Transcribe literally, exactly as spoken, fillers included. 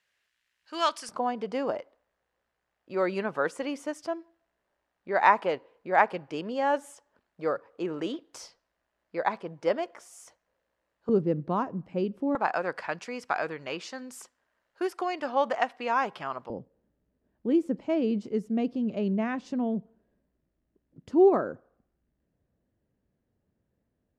Who else is going to do it? Your university system? Your acad- your academias? Your elite? Your academics? Who have been bought and paid for by other countries, by other nations? Who's going to hold the F B I accountable? Lisa Page is making a national tour